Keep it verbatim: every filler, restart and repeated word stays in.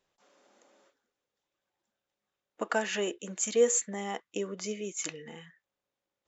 покажи интересное и удивительное